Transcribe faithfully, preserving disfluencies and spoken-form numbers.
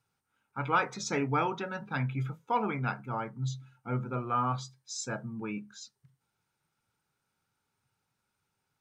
I'd like to say well done and thank you for following that guidance over the last seven weeks.